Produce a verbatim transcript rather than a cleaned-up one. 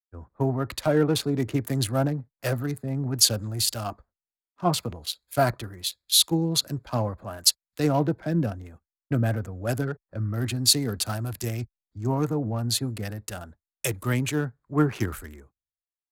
who work tirelessly to keep things running, everything would suddenly stop. Hospitals, factories, schools, and power plants, they all depend on you. No matter the weather, emergency, or time of day, you're the ones who get it done. At Granger, we're here for you